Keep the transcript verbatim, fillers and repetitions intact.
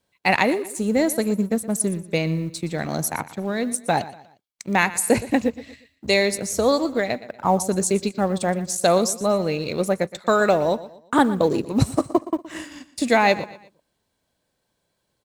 And I didn't see this, like, I think this must have been to journalists afterwards, but Max said, "There's so little grip. Also, the safety car was driving so slowly. It was like a turtle. Unbelievable to drive"